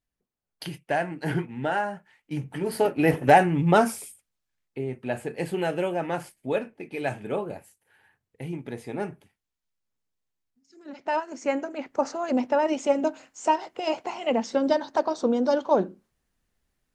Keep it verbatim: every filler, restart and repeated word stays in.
que están más, incluso les dan más eh, placer. Es una droga más fuerte que las drogas. Es impresionante. Eso me lo estaba diciendo mi esposo y me estaba diciendo, ¿sabes que esta generación ya no está consumiendo alcohol?